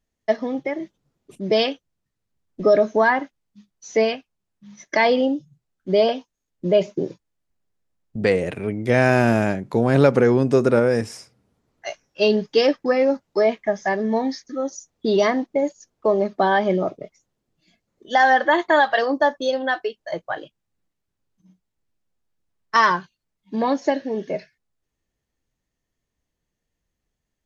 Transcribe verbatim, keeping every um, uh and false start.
Hunter, B. God of War, C. Skyrim, D. Destiny. Verga. ¿Cómo es la pregunta otra vez? ¿En qué juegos puedes cazar monstruos gigantes con espadas enormes? La verdad, esta la pregunta tiene una pista de cuál es. A. Monster Hunter.